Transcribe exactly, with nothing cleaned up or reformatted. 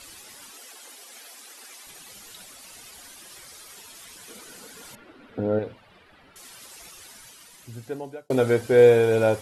Ouais. C'est tellement bien qu'on avait fait la